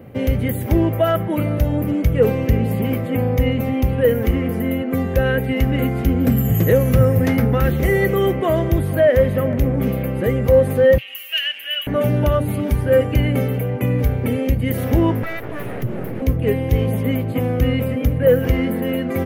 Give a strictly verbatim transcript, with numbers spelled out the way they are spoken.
Desculpa por tudo que eu fiz, se te fiz infeliz e nunca admiti. Eu não imagino como seja o mundo sem você. Eu não posso seguir. Me desculpa por tudo que fiz, se te fiz infeliz e nunca